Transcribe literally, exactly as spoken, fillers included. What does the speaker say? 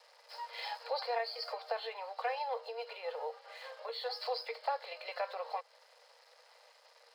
После российского вторжения в Украину эмигрировал. Большинство спектаклей, для которых он